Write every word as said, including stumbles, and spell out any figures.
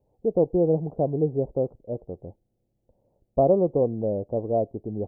για το οποίο δεν έχουμε ξαμιλήσει γι' αυτό έκτοτε. Παρόλο τον καυγά και την διαφορά